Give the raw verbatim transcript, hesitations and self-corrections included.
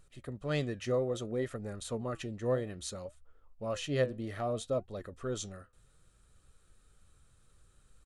She complained that Joe was away from them so much enjoying himself, while she had to be housed up like a prisoner.